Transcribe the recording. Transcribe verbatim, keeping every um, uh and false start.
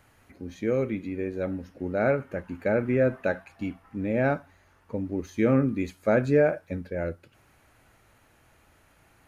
Confusió, rigidesa muscular, taquicàrdia, taquipnea, convulsions, disfàgia, entre altres.